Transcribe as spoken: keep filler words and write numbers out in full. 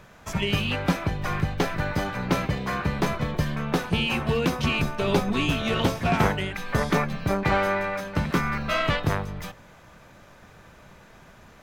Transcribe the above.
Sleep. He would keep the wheel burning.